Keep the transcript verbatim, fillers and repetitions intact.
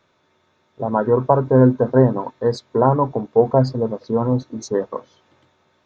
La mayor parte del terreno es plano con pocas elevaciones y cerros.